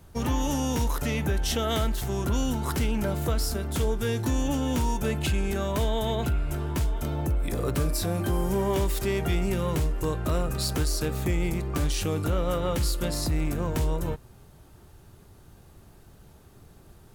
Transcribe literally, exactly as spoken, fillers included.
فروختی به چند فروختی نفس تو بگو به کیا یادت گفتی بیا با اسب سفید نشد اسب سیاه